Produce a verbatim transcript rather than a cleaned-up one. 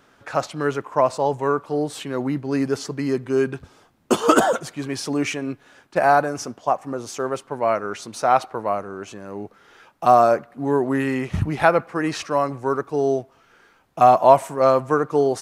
Customers across all verticals, you know, we believe this will be a good excuse me, solution to add in some platform as a service providers, some SaaS providers. You know, uh, we're, we we have a pretty strong vertical uh, offer, uh, vertical